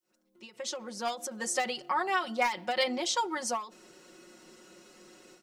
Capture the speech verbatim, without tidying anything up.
The official results of the study aren't out yet, but initial results